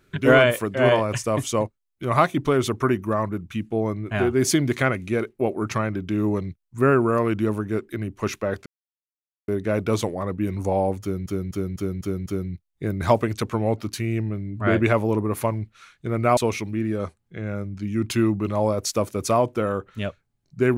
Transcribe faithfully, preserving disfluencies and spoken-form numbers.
doing right, for doing right. all that stuff. So, you know, hockey players are pretty grounded people, and yeah. they, they seem to kind of get what we're trying to do. And very rarely do you ever get any pushback that the guy doesn't want to be involved in in in in in, in, in helping to promote the team and right. maybe have a little bit of fun. You know, now social media and the YouTube and all that stuff that's out there. Yep. They